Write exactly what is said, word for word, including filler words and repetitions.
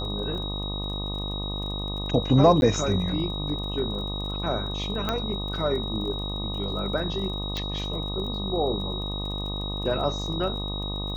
insanları? Toplumdan hangi besleniyor. Kaygıyı güttüğünü. Ha, şimdi hangi kaygıyı güdüyorlar? Bence ilk çıkış noktamız bu olmalı. Yani aslında